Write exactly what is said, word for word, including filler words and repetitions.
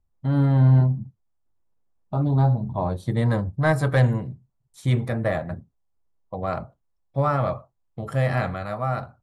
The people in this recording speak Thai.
อืมแป๊บนึงนะผมขอคิดนิดนึงน่าจะเป็นครีมกันแดดนะผมว่าเพราะว่าแบบผมเคยอ่านมานะว่า